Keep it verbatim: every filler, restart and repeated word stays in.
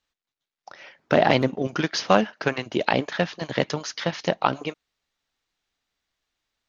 Bei einem Unglücksfall können die eintreffenden Rettungskräfte angemessen